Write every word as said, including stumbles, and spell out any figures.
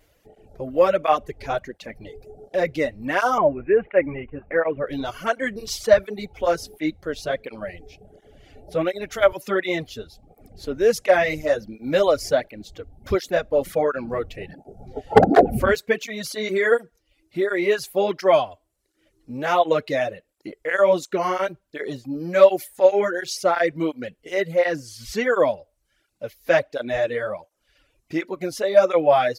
But what about the katra technique? Again, now with this technique, his arrows are in the one hundred seventy plus feet per second range. It's only going to travel thirty inches. So this guy has milliseconds to push that bow forward and rotate it. The first picture you see here, here he is full draw. Now look at it. The arrow's gone. There is no forward or side movement. It has zero effect on that arrow. People can say otherwise,